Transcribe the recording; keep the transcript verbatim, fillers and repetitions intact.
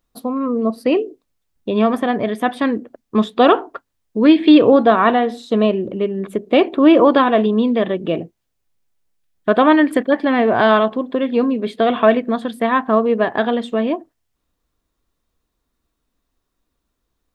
مقسوم نصين. يعني هو مثلا الريسبشن مشترك، وفي اوضه على الشمال للستات واوضه على اليمين للرجاله. فطبعا الستات لما يبقى على طول طول اليوم يبقى بيشتغل حوالي اتناشر ساعه، فهو بيبقى اغلى شويه.